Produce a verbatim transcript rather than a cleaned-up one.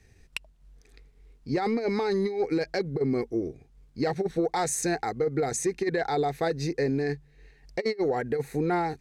Yame manyo le egbe me o, yaƒoƒo asẽ abe blaasieke ɖe alafa dzi ene eye wòaɖe fu na